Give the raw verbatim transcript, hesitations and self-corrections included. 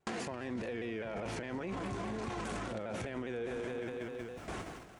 find a uh, family, a family that